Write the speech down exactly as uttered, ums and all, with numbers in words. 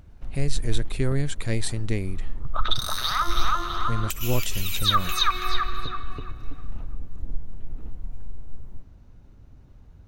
His is a curious case indeed. We must watch him tonight.